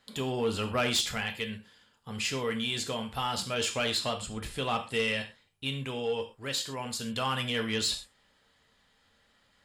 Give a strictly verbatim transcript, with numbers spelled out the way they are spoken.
doors, a racetrack, and I'm sure in years gone past most race clubs would fill up their indoor restaurants and dining areas